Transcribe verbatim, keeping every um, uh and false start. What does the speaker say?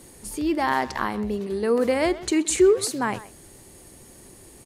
See that I'm being loaded to choose my